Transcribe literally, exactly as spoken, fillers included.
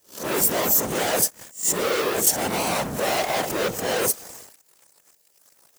Please don't forget to turn on the upload post